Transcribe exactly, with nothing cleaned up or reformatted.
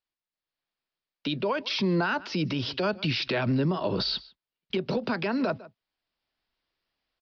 Die deutschen Nazi-Dichter, die sterben nimmer aus. Ihr Propaganda